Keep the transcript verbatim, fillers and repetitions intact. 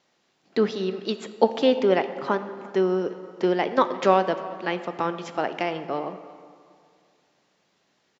to him it's okay to like con to to like not draw the line for boundaries for like guy and girl